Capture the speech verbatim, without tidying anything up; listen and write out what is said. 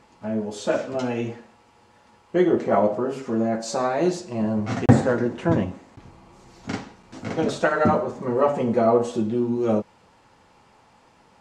I will set my bigger calipers for that size and get started turning. I'm going to start out with my roughing gouge to do uh,